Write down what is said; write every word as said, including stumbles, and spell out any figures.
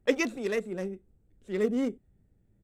ไอ้เงี้ยสีอะไรสีอะไรสีอะไรดี